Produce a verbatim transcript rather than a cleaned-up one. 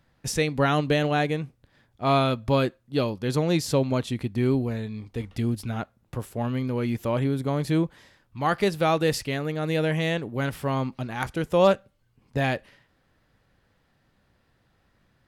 Saint Brown bandwagon. Uh, but, yo, there's only so much you could do when the dude's not performing the way you thought he was going to. Marquez Valdes-Scantling, on the other hand, went from an afterthought that